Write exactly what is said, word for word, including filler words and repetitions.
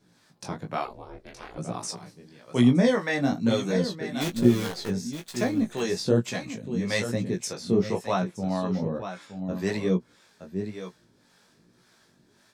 talk about why it was awesome. Well, you may or may not know this, but YouTube is technically a search engine. You may think it's a social platform or a video a video